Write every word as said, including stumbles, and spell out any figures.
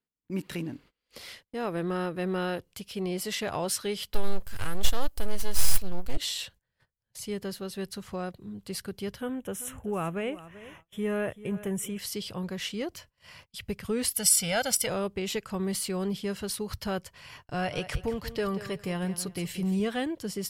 mit drinnen. Ja, wenn man, wenn man die chinesische Ausrichtung anschaut, dann ist es logisch, siehe das, was wir zuvor diskutiert haben, dass Huawei hier intensiv sich engagiert. Ich begrüße das sehr, dass die Europäische Kommission hier versucht hat, äh, Eckpunkte und Kriterien zu definieren. Das ist